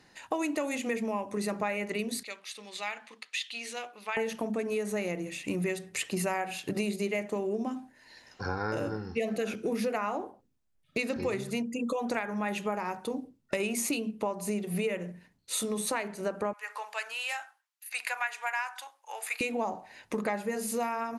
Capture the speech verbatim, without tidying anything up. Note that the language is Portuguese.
Ou então ires mesmo, ao, por exemplo, à eDreams, que é o que costumo usar, porque pesquisa várias companhias aéreas. Em vez de pesquisar, diz direto a uma, uh, Ah, tentas o geral e depois sim. de te encontrar o mais barato, aí sim podes ir ver se no site da própria companhia fica mais barato ou fica igual. Porque às vezes há